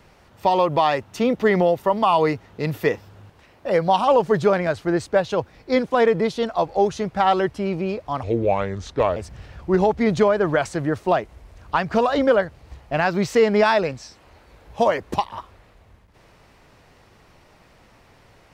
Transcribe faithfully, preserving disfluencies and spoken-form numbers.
followed by Team Primo from Maui in fifth. Hey, mahalo for joining us for this special in-flight edition of Ocean Paddler T V on Hawaiian Skies. We hope you enjoy the rest of your flight. I'm Kalai Miller, and as we say in the islands, hoi pa!